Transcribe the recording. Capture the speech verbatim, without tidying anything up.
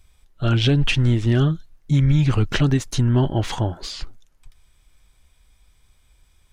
Un jeune Tunisien immigre clandestinement en France.